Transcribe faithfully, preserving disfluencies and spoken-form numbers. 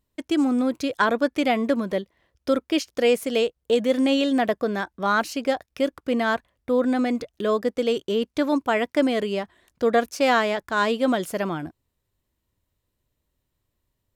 ആയിരത്തിമുന്നൂറ്റിഅറുപത്തിരണ്ട് മുതൽ തുർക്കിഷ് ത്രേസിലെ എദിർനെയിൽ നടക്കുന്ന വാർഷിക കിർക്പിനാർ ടൂർണമെന്റ് ലോകത്തിലെ ഏറ്റവും പഴക്കമേറിയ തുടർച്ചയായ കായിക മത്സരമാണ്.